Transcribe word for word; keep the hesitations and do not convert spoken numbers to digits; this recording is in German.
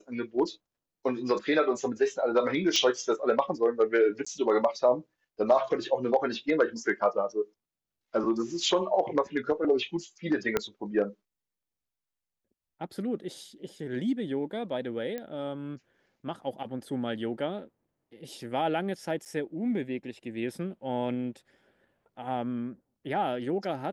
Angebot. Und unser Trainer hat uns dann mit sechzehn alle da mal hingescheucht, dass wir das alle machen sollen, weil wir Witze darüber gemacht haben. Danach konnte ich auch eine Woche nicht gehen, weil ich Muskelkater hatte. Also das ist schon auch immer für den Körper, glaube ich, gut, viele Dinge zu probieren. Absolut. Ich, ich liebe Yoga, by the way. Ähm, mache auch ab und zu mal Yoga. Ich war lange Zeit sehr unbeweglich gewesen und ähm, ja, Yoga hat